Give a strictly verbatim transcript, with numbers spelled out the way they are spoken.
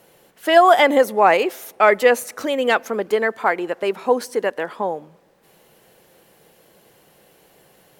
Phil and his wife are just cleaning up from a dinner party that they've hosted at their home.